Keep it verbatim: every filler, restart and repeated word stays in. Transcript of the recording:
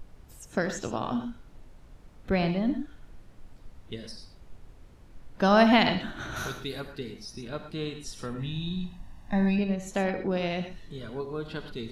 First of all. Brandon? Yes. Go ahead. With the updates. The updates for me... Are we going to start with... Yeah, what, which updates?